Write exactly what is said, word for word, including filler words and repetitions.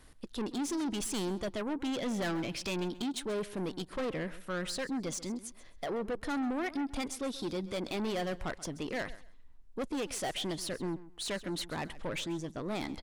It can easily be seen that there will be a zone extending each way from the equator for a certain distance that will become more intensely heated than any other parts of the Earth, with the exception of certain circumscribed portions of the land.